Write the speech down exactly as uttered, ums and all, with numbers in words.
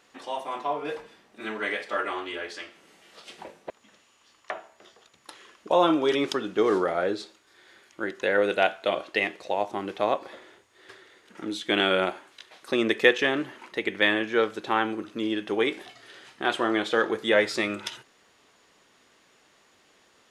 Cloth on top of it, and then we're going to get started on the icing. While I'm waiting for the dough to rise, right there with that damp cloth on the top, I'm just going to clean the kitchen, take advantage of the time needed to wait. And that's where I'm going to start with the icing.